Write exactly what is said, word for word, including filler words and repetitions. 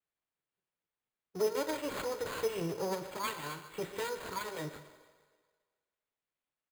Whenever he saw the sea or fire, he fell silent.